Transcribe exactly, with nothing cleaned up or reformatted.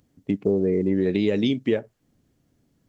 tipo de librería limpia.